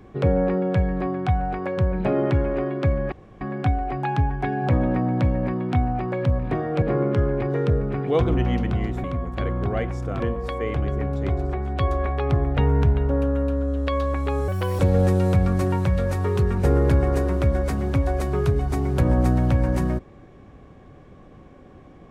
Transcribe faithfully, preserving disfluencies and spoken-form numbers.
Welcome to Newman Uni. We've had a great start. Students, families and teachers.